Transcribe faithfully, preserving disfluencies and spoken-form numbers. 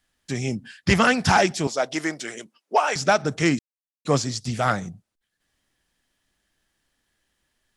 to him. Divine titles are given to him. Why is that the case? Because he's divine.